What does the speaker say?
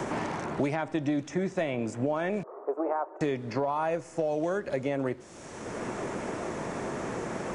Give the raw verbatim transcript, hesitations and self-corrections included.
we have to do two things. One is we have to drive forward, again,